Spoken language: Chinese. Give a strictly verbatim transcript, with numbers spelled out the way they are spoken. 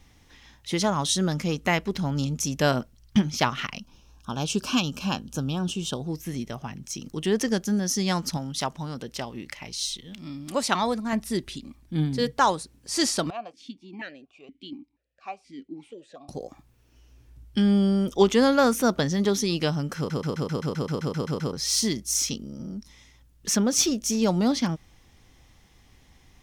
学校老师们可以带不同年级的小孩好来去看一看怎么样去守护自己的环境。我觉得这个真的是要从小朋友的教育开始。嗯，我想要问看志平，嗯，就是到是什么样的契机让你决定开始无塑生活？嗯，我觉得垃圾本身就是一个很可可可可可可可可可可事情。什么契机有没有想？